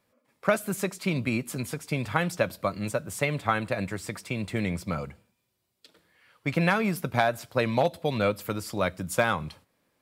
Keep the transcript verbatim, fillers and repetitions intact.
Press the sixteen beats and sixteen time steps buttons at the same time to enter sixteen tunings mode. We can now use the pads to play multiple notes for the selected sound.